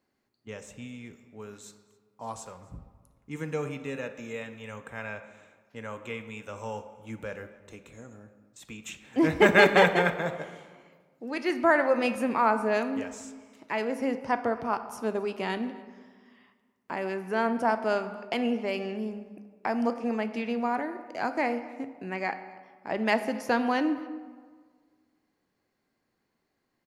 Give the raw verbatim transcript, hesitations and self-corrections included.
Yes, he was awesome. Even though he did at the end, you know, kind of, you know, gave me the whole "you better take care of her" speech. Which is part of what makes him awesome. Yes. I was his Pepper Potts for the weekend. I was on top of anything. I'm looking, I'm like, do you need water? Okay. And I got, I'd message someone.